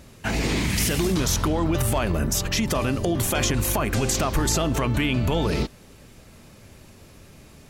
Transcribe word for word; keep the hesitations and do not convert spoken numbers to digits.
Settling the score with violence. She thought an old-fashioned fight would stop her son from being bullied.